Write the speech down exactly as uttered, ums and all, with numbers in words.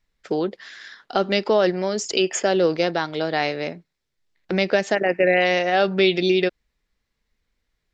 Food. अब मेरे को ऑलमोस्ट एक साल हो गया बैंगलोर आए हुए। मेरे को ऐसा लग रहा है अब मिडली